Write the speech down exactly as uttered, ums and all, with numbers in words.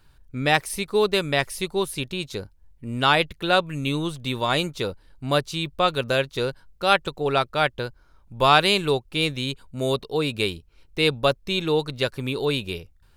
Mexico दे Mexico city च nightclub news divine च मची भगदड़ च घट्ट कोला घट्ट बाह्रें लोकें दी मौत होई गेई ते बत्ती लोक जख्मी होई गे।